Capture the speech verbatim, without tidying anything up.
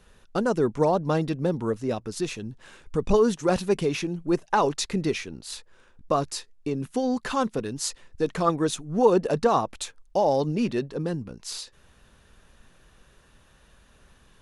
Another broad-minded member of the opposition proposed ratification without conditions, but in full confidence that Congress would adopt all needed amendments.